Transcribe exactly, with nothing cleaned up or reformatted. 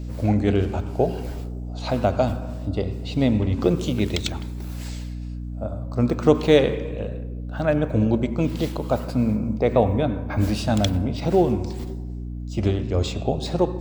공교를 받고 살다가 이제 시냇물이 끊기게 되죠. 어, 그런데 그렇게 하나님의 공급이 끊길 것 같은 때가 오면 반드시 하나님이 새로운 길을 여시고 새롭게